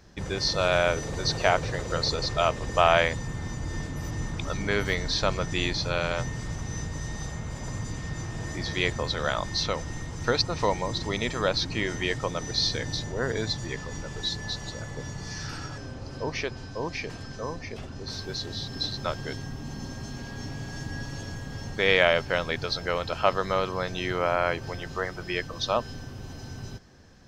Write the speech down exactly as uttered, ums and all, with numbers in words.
this uh, this capturing process up by moving some of these uh, these vehicles around. So first and foremost, we need to rescue vehicle number six. Where is vehicle number six exactly? Oh shit! Oh shit! Oh shit! This this is this is not good. The A I apparently doesn't go into hover mode when you uh, when you bring the vehicles up.